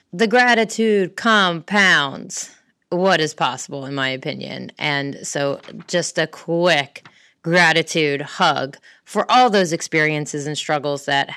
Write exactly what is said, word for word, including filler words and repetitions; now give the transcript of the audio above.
the gratitude compounds what is possible, in my opinion. And so just a quick gratitude hug for all those experiences and struggles that